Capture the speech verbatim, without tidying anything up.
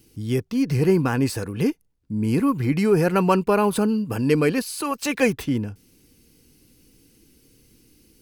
यति धेरै मानिसहरूले मेरो भिडियो हेर्न मन पराउँछन् भन्ने मैले सोचेकै थिइनँ!